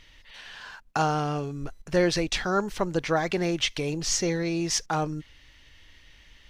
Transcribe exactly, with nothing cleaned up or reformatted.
Um, there's a term from the Dragon Age game series. Um,